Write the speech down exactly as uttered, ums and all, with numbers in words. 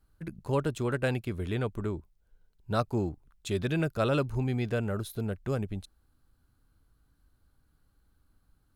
కోట చూడటానికి వెళ్ళినప్పుడు నాకు చెదిరిన కలల భూమి మీద నడుస్తున్నట్టు అనిపించింది.